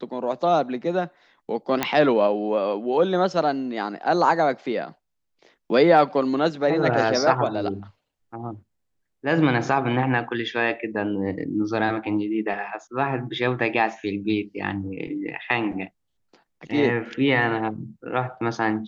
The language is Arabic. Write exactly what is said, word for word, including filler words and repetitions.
تكون رحتها قبل كده وتكون حلوة و... وقول لي مثلا يعني ايه اللي عجبك فيها، وهي هتكون مناسبة لينا ايوه يا كشباب ولا لا. صاحبي. اه لازم يا صاحبي ان احنا كل شويه كده ن- نزور اماكن جديده، اصل الواحد مش هيفضل قاعد في البيت يعني خانقه. اكيد. آه، في انا رحت مثلا